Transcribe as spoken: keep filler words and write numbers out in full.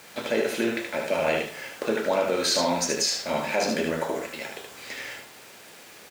I play the flute. I thought I'd put one of those songs that um, hasn't been recorded yet.